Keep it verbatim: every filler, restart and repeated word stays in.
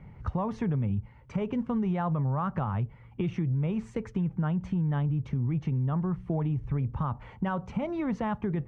Closer to Me, taken from the album Rock Eye, issued May sixteenth, nineteen ninety-two, reaching number forty-three pop. Now, ten years after